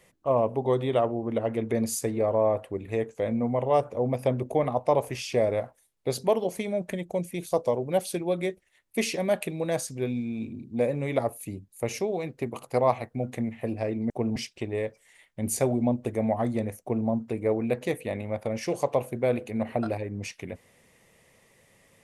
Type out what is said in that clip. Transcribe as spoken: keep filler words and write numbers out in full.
اه بقعد يلعبوا بالعقل بين السيارات والهيك، فانه مرات او مثلا بيكون على طرف الشارع، بس برضو في ممكن يكون في خطر، وبنفس الوقت فيش اماكن مناسبة لل... لانه يلعب فيه. فشو انت باقتراحك ممكن نحل هاي الم- كل مشكلة؟ نسوي منطقة معينة في كل منطقة، ولا كيف يعني؟ مثلا شو خطر في بالك انه حل هاي المشكلة؟